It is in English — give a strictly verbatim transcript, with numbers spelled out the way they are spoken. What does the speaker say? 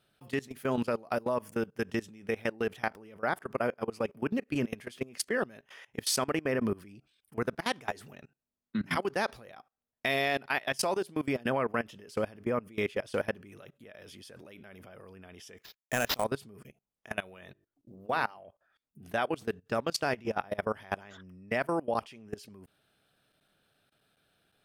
Disney films. I, I love the, the Disney, they had lived happily ever after, but I, I was like, wouldn't it be an interesting experiment if somebody made a movie where the bad guys win? Mm-hmm. How would that play out? And I, I saw this movie. I know I rented it, so it had to be on V H S. So it had to be like, yeah, as you said, late ninety-five, early ninety-six. And I saw this movie, and I went, wow, that was the dumbest idea I ever had. I am never watching this movie.